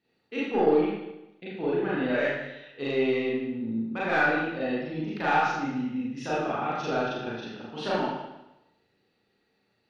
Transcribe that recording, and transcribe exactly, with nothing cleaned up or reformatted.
E poi e poi rimanere, ehm, magari, ehm, dimenticarsi di di di di salvarcela, eccetera, eccetera. Possiamo